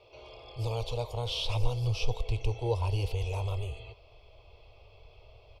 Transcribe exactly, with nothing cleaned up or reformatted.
নড়াচড়া করার সামান্য শক্তিটুকু হারিয়ে ফেললাম আমি।